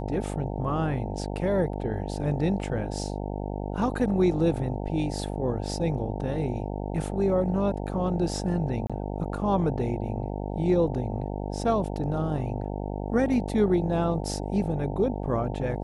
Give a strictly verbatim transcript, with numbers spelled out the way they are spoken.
different minds, characters, and interests. How can we live in peace for a single day if we are not condescending, accommodating, yielding, self-denying, ready to renounce even a good project